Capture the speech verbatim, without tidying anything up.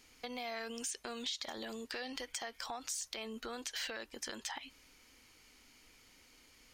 Ernährungsumstellung gründete Kotz den Bund für Gesundheit.